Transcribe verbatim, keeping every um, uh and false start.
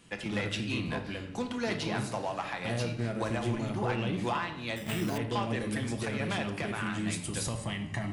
اللاجئين. كنت لاجئا طوال حياتي ولا أريد أن يعاني الجيل القادم في المخيمات كما عانيت.